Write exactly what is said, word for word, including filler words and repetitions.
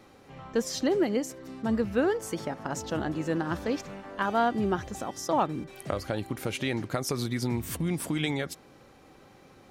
Das Schlimme ist, man gewöhnt sich ja fast schon an diese Nachricht, aber mir macht es auch Sorgen. Ja, das kann ich gut verstehen. Du kannst also diesen frühen Frühling jetzt